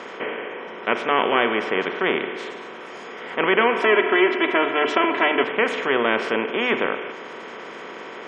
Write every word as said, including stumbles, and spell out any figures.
That's not why we say the creeds. And we don't say the creeds because there's some kind of history lesson either.